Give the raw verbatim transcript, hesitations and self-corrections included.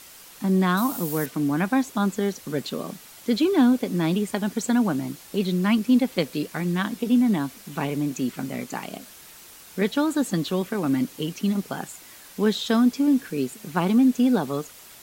And now, a word from one of our sponsors, Ritual. Did you know that ninety-seven percent of women aged nineteen to fifty are not getting enough vitamin D from their diet? Ritual's Essential for Women eighteen and plus was shown to increase vitamin D levels